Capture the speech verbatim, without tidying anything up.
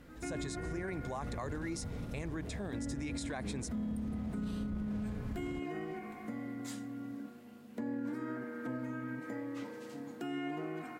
such as clearing blocked arteries and returns to the extractions.